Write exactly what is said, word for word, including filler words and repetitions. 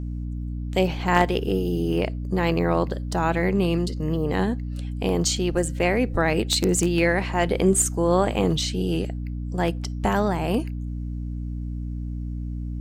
They had a nine-year-old daughter named Nina, and she was very bright. She was a year ahead in school, and she liked ballet.